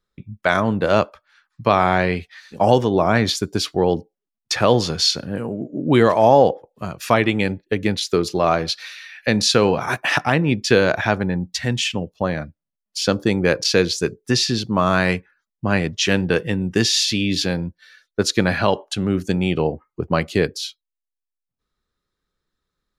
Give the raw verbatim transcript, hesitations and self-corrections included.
bound up by all the lies that this world tells us. We are all uh, fighting in, against those lies. And so I, I need to have an intentional plan, something that says that this is my, my agenda in this season that's going to help to move the needle with my kids.